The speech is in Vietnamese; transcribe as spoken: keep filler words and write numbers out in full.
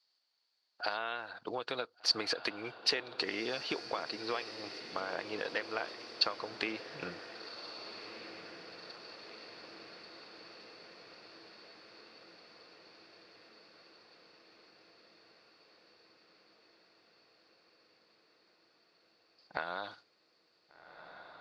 À, đúng rồi, tức là mình sẽ tính trên cái hiệu quả kinh doanh mà anh ấy đã đem lại cho công ty. Ừm. À.